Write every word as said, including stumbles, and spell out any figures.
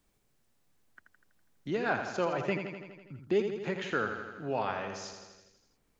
Yeah, so I think big picture wise,